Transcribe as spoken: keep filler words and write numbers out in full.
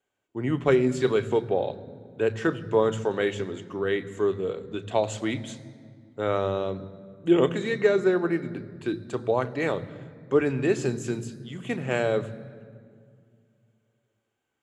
when you would play N C double A football, that trips bunch formation was great for the, the toss sweeps. Um, you know, because you had guys there ready to, to, to block down. But in this instance, you can have